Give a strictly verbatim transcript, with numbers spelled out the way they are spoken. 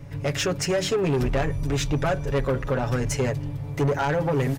একশো ছিয়াশি মিলিমিটার বৃষ্টিপাত রেকর্ড করা হয়েছে। তিনি আরও বলেন,